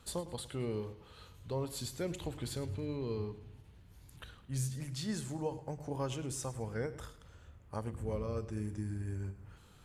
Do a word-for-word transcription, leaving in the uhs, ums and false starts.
Ça, parce que dans notre système, je trouve que c'est un peu... Euh, ils, ils disent vouloir encourager le savoir-être avec, voilà, des... des